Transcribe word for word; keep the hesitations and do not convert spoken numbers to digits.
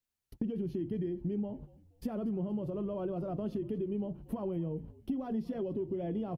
bí Jésù ṣe ìkéde mímọ́ tí Ànábì Muhammad sallallahu alaihi wasallam tó ń ṣe ìkéde mímọ́ fún àwọn èèyàn kí wá ní iṣẹ́ ìwọ tó pera ẹ̀ ní